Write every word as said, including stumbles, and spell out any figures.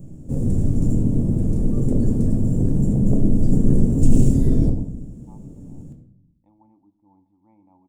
And when it was going to rain, I would